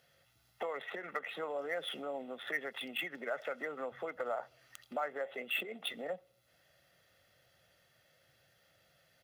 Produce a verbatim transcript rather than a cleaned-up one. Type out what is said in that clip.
torcendo para que São Lourenço não, não seja atingido, graças a Deus não foi pela mais essa enchente, né?